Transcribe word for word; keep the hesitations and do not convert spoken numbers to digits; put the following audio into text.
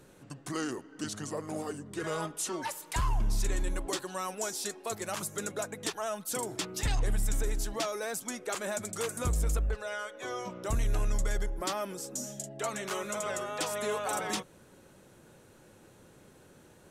You play a bitch cause I know how you get down too. Let's go! Shit ain't in the working round one, shit fuck it, I'ma spin the block to get round two. Yeah. Ever since I hit you out last week, I've been having good luck since I've been around you. Don't need no new baby mamas, don't need no new baby, still I be